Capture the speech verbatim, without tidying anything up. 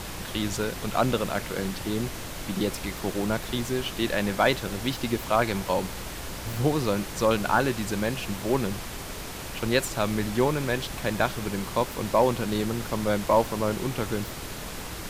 Krise und anderen aktuellen Themen, wie die jetzige Corona-Krise, steht eine weitere wichtige Frage im Raum. Wo sollen, sollen alle diese Menschen wohnen? Schon jetzt haben Millionen Menschen kein Dach über dem Kopf und Bauunternehmen kommen beim Bau von neuen Unterkünften